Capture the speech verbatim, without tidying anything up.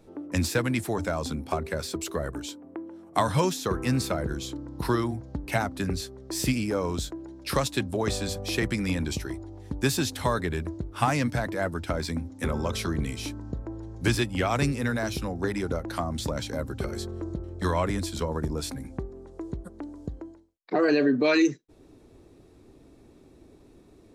and seventy-four thousand podcast subscribers. Our hosts are insiders, crew, captains, C E Os, trusted voices shaping the industry. This is targeted, high-impact advertising in a luxury niche. Visit yachting international radio dot com slash advertise. Your audience is already listening. All right, everybody.